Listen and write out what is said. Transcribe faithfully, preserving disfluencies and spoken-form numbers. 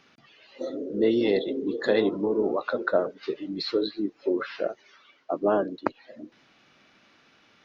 Meyer Michael Moore wakakambye imisozi kurusha abandi.